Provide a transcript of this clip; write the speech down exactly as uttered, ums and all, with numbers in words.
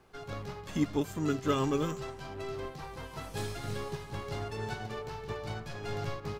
people from Andromeda.